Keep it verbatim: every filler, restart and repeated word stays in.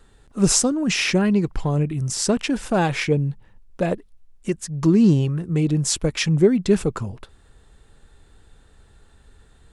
The sun was shining upon it in such a fashion that its gleam made inspection very difficult.